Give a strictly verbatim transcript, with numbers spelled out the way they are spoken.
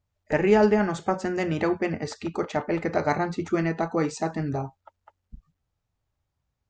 Herrialdean ospatzen den iraupen eskiko txapelketa garrantzitsuenetakoa izaten da.